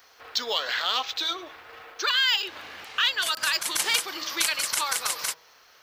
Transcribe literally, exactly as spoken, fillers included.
Do I have to? Drive! I know a guy who'll pay for these Regalis cargoes.